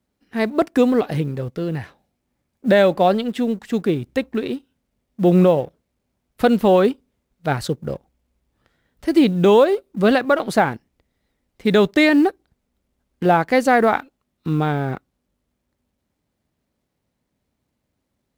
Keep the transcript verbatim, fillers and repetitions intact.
hay bất cứ một loại hình đầu tư nào đều có những chu, chu kỳ tích lũy, bùng nổ, phân phối và sụp đổ. Thế thì đối với lại bất động sản thì đầu tiên đó, là cái giai đoạn mà